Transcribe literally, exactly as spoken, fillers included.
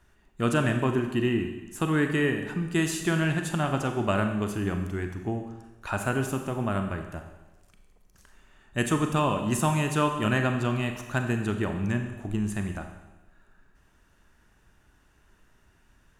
여자 멤버들끼리 서로에게 함께 실현을 헤쳐나가자고 말하는 것을 염두에 두고 가사를 썼다고 말한 바 있다. 애초부터 이성애적 연애 감정에 국한된 적이 없는 곡인 셈이다.